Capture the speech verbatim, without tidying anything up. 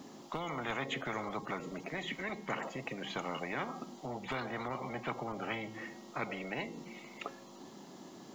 comme les réticules endoplasmiques, une partie qui ne sert à rien, ou bien les mitochondries abîmées,